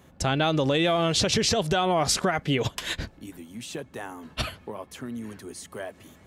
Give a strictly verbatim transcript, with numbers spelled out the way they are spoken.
Time down to lay down, shut yourself down, or I'll scrap you. Either you shut down, or I'll turn you into a scrap heap.